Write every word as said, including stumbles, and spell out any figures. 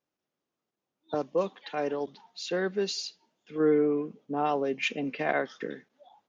A book titled "Service Through Knowledge and Character".